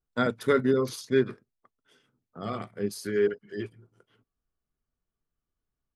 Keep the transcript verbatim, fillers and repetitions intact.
Ah, twelve Years Slave. Ah, et c'est et